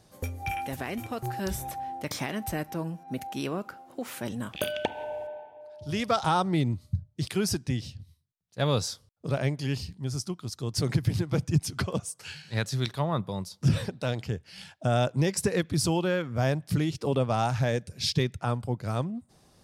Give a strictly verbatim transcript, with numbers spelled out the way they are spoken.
Der Weinpodcast der Kleinen Zeitung mit Georg Hoffellner. Lieber Armin, ich grüße dich. Servus. Oder eigentlich müsstest du grüß Gott sagen, ich bin bei dir zu Gast. Herzlich willkommen bei uns. Danke. Äh, nächste Episode, Weinpflicht oder Wahrheit, steht am Programm.